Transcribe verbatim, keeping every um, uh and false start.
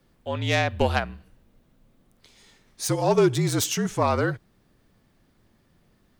On je Bohem. So although Jesus' true Father